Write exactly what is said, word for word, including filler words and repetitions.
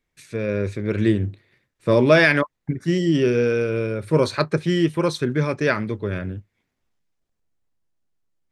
في في برلين. فوالله يعني في آه، فرص، حتى في فرص في البي تي عندكم يعني.